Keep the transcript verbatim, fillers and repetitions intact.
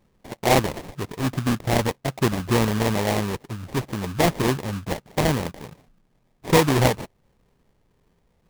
August, with A to B private equity joining in along with existing investors and debt financing. Toby helped